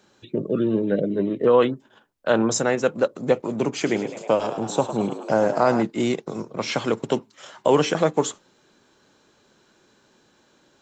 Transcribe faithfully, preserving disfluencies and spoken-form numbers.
بنقول للاي اي انا مثلا عايز ابدا دروب شيبينج، فانصحني آه، اعمل ايه؟ رشح لي كتب او رشح لي كورس.